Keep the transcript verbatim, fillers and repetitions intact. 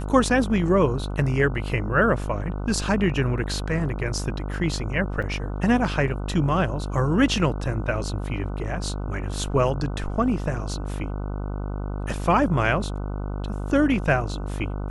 Of course, as we rose and the air became rarefied, this hydrogen would expand against the decreasing air pressure, and at a height of two miles, our original ten thousand feet of gas might have swelled to twenty thousand feet. At five miles, to thirty thousand feet.